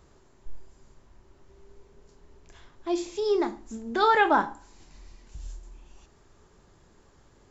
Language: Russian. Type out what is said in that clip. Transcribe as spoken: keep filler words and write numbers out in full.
афина здорово